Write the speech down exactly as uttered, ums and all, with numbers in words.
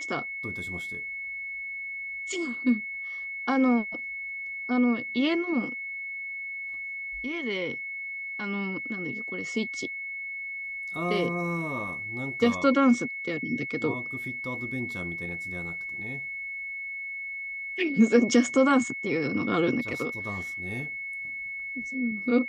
した。どういたしまして。うんあの、あの、家の、家で、あの、なんだっけ、これスイッチで、あー、なんジャストか、ダンスってあるんだけど、ワークフィットアドベンチャーみたいなやつではなくてね。ジャストダンスっていうのがあるんだけど、ジャストダンスね。うん